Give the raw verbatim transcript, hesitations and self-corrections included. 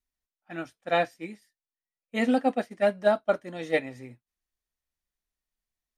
Anostracis és la capacitat de partenogènesi.